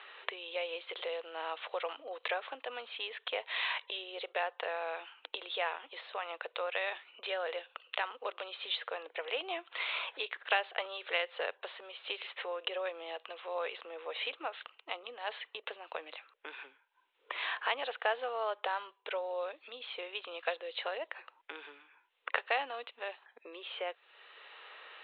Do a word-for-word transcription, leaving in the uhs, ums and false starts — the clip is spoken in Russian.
Ты и я ездили на форум «Утро» в Ханты-Мансийске, и ребята Илья и Соня, которые делали там урбанистическое направление, и как раз они являются по совместительству героями одного из моих фильмов, они нас и познакомили. Uh-huh. Аня рассказывала там про миссию видения каждого человека. Uh-huh. Какая она у тебя? Миссия